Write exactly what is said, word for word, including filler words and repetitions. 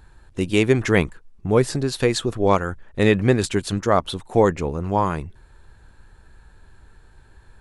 They gave him drink, moistened his face with water, and administered some drops of cordial and wine.